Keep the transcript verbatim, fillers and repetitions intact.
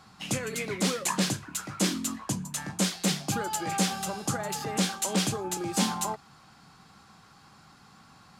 Carrying the whip. Tripping, I'm crashing on shroomies.